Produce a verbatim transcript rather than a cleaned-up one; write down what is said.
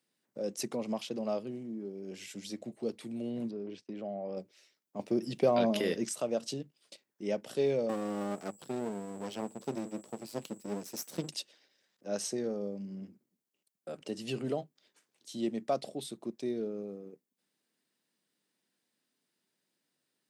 Euh, tu sais, quand je marchais dans la rue, euh, je faisais coucou à tout le monde. euh, J'étais genre euh, un peu hyper euh, Ok. extraverti. Et après, euh, après euh, ouais, j'ai rencontré des, des professeurs qui étaient assez stricts, assez euh, euh, peut-être virulents, qui aimaient pas trop ce côté euh,